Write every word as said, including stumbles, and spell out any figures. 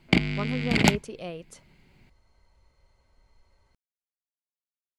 one hundred eighty-eight